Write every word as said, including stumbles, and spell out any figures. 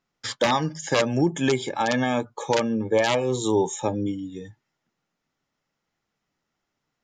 Stammt vermutlich einer Converso-Familie.